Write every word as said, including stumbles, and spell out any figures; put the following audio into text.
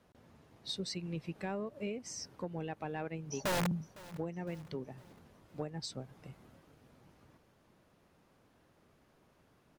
Su significado es, como la palabra indica, buena ventura, buena suerte.